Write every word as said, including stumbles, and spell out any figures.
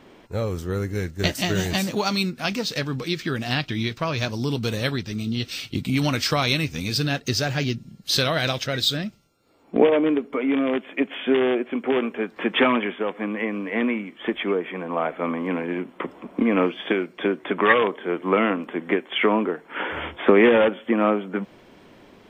No, it was really good. Good experience. And, and, and well, I mean, I guess everybody, if you're an actor, you probably have a little bit of everything, and you you, you want to try anything. Isn't that is that how you said, all right, I'll try to sing? Well, I mean, the, you know, it's it's uh, it's important to, to challenge yourself in, in any situation in life. I mean, you know, to, you know, to, to to grow, to learn, to get stronger. So yeah, that's, you know, the